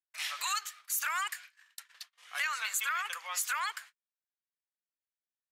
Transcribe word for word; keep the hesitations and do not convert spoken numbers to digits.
Good? Strong? Tell me, strong? Strong?